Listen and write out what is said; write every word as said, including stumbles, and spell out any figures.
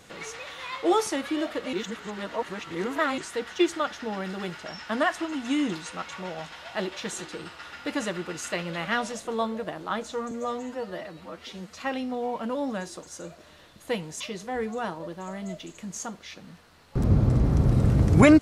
Also, if you look at the rice, they produce much more in the winter, and that's when we use much more electricity, because everybody's staying in their houses for longer, their lights are on longer, they're watching telly more, and all those sorts of things, which is very well with our energy consumption. Wind